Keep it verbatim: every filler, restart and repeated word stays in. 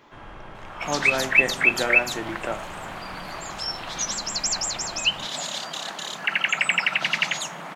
How do I get to Jalan Jelita?